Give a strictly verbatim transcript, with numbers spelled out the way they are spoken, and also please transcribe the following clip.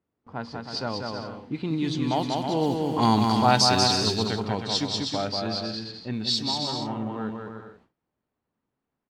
class itself, you can use multiple um, classes, or what they're called super classes, and the smaller one where